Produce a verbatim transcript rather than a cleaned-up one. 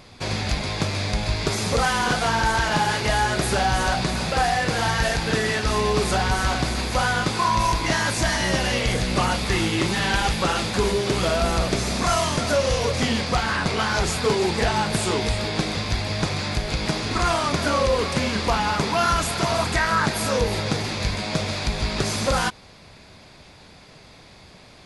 Brava ragazza, bella e pelosa, fammi piacere, fatti a fanculo. Pronto, chi parla sto cazzo? Pronto, chi parla sto cazzo? Bra